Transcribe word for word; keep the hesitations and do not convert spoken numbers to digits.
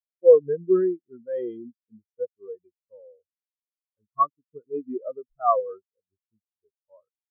For memory remains in the separated soul, and consequently the other powers of the sensitive part.